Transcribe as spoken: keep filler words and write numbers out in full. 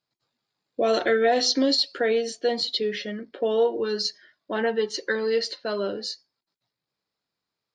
While Erasmus praised the institution, Pohl was one of its earliest fellows.